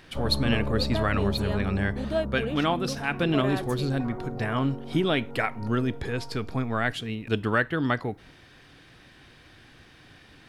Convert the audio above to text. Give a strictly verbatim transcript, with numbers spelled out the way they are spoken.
horsemen, and of course he's riding a horse and everything on there. But when all this happened and all these horses had to be put down, he like got really pissed to a point where actually the director, Michael